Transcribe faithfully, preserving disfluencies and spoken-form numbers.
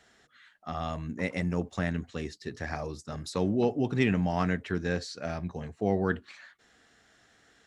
um, and, and no plan in place to, to house them. So we'll, we'll continue to monitor this um, going forward.